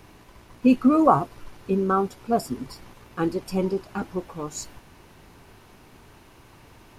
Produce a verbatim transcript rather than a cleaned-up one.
He grew up in Mount Pleasant and attended Applecross.